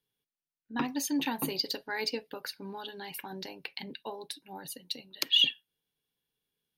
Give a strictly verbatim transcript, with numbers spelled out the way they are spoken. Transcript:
Magnusson translated a variety of books from modern Icelandic and Old Norse into English.